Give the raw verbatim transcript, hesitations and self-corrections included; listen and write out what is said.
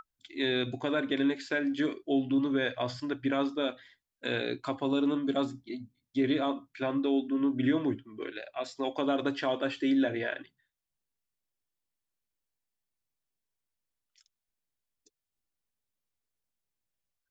e, bu kadar gelenekselci olduğunu ve aslında biraz da e, kafalarının biraz ge- geri planda olduğunu biliyor muydun böyle? Aslında o kadar da çağdaş değiller yani.